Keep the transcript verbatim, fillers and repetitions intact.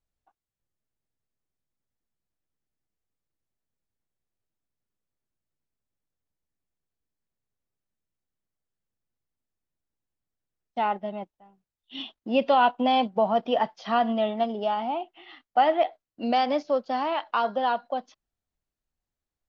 चार धाम यात्रा। ये तो आपने बहुत ही अच्छा निर्णय लिया है। पर मैंने सोचा है अगर आपको अच्छा